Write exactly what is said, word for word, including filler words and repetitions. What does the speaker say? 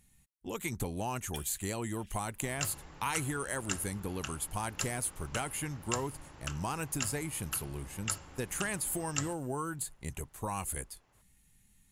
Looking to launch or scale your podcast? I Hear Everything delivers podcast production, growth, and monetization solutions that transform your words into profit.